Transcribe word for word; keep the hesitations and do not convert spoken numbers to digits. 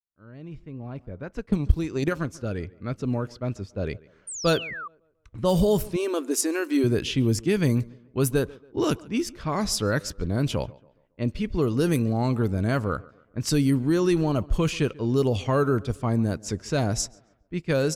or anything like that. That's a completely different study, and that's a more expensive study. But the whole theme of this interview that she was giving was that, look, these costs are exponential, and people are living longer than ever. And so you really want to push it a little harder to find that success, because